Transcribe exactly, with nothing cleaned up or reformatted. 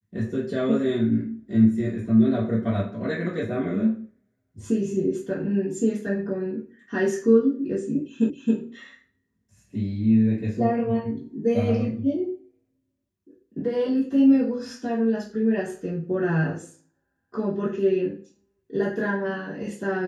Estos chavos en en sí estando en la preparatoria, creo que estaban, ¿verdad? Sí, sí, están, sí, están con high school y así. Sí, de que La súper verdad, de tarde. Élite, de Élite me gustaron las primeras temporadas, como porque la trama estaba